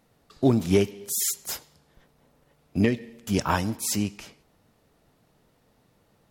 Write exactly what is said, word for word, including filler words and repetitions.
und jetzt nicht die einzige